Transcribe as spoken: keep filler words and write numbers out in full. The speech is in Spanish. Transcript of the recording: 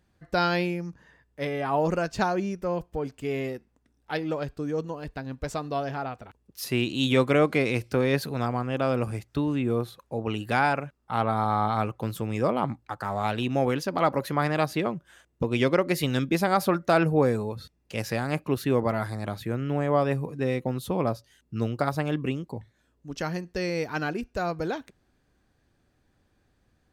time, eh, ahorra chavitos, porque hay, los estudios nos están empezando a dejar atrás. Sí, y yo creo que esto es una manera de los estudios obligar a la, al consumidor a acabar y moverse para la próxima generación. Porque yo creo que si no empiezan a soltar juegos que sean exclusivos para la generación nueva de, de consolas, nunca hacen el brinco. Mucha gente, analistas, ¿verdad?